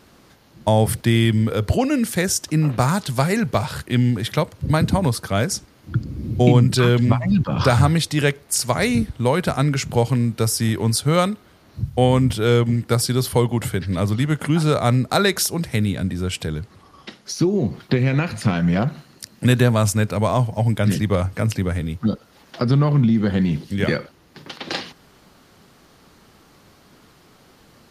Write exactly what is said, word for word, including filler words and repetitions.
auf dem Brunnenfest in Bad Weilbach im, ich glaube, Main-Taunus-Kreis. Und ähm, da haben mich direkt zwei Leute angesprochen, dass sie uns hören und ähm, dass sie das voll gut finden. Also liebe Grüße an Alex und Henny an dieser Stelle. So, der Herr Nachtsheim, ja? Ne, der war es nicht, aber auch, auch ein ganz, nee. lieber, ganz lieber Henny. Also noch ein lieber Henny. Ja. ja.